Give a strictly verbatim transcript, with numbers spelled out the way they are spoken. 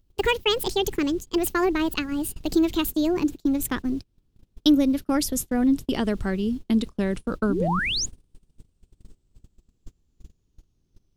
The court of France adhered to Clement and was followed by its allies, the King of Castile and the King of Scotland. England, of course, was thrown into the other party and declared for Urban.